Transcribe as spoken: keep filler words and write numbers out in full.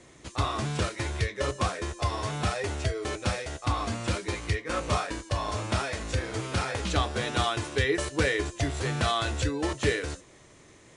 I'm chugging gigabyte all night tonight. I'm chugging gigabyte all night tonight. Jumping on space waves, juicing on Jewel Jibs.